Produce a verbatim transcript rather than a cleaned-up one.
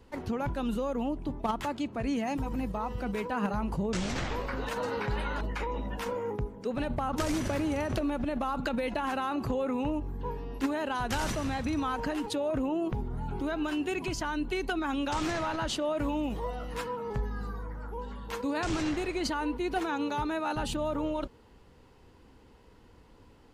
थोड़ा कमजोर हूँ तो पापा की परी है, मैं अपने बाप का बेटा हरामखोर हूँ। तू अपने पापा की परी है तो मैं अपने बाप का बेटा हरामखोर हूँ। तू है राधा तो मैं भी माखन चोर हूँ। तू है मंदिर की शांति तो मैं हंगामे वाला शोर हूँ। तू है मंदिर की शांति तो मैं हंगामे वाला शोर हूँ। और